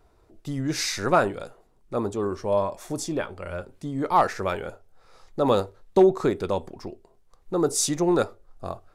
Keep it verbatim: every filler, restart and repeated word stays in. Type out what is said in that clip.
低于十万元，那么就是说夫妻两个人低于二十万元，那么都可以得到补助。那么其中呢，啊，